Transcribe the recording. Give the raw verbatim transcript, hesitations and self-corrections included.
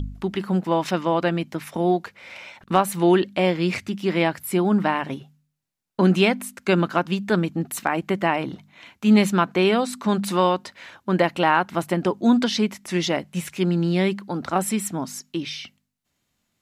Publikum geworfen worden mit der Frage, was wohl eine richtige Reaktion wäre. Und jetzt gehen wir gerade weiter mit dem zweiten Teil. Ines Matthäus kommt zu Wort und erklärt, was denn der Unterschied zwischen Diskriminierung und Rassismus ist.